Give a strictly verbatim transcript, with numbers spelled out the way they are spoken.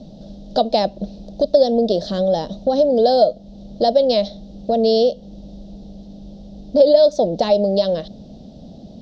กอบแกบกูเตือนมึงกี่ครั้งแล้วว่าให้มึงเลิกแล้วเป็นไงวันนี้ได้เลิกสมใจมึงยังอะ